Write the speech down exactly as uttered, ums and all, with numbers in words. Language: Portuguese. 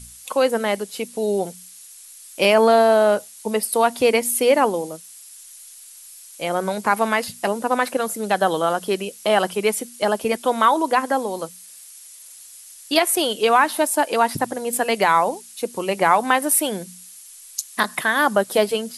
coisa, né, do tipo, ela começou a querer ser a Lola. Ela não tava mais, ela não tava mais querendo se vingar da Lola, ela queria, ela queria se, ela queria tomar o lugar da Lola. E assim, eu acho essa, eu acho essa premissa legal, tipo, legal, mas assim, acaba que a gente